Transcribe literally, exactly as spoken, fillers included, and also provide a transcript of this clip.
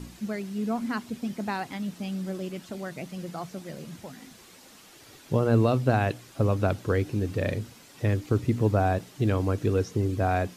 where you don't have to think about anything related to work, I think is also really important. Well, and I love that. I love that break in the day. And for people that, you know, might be listening that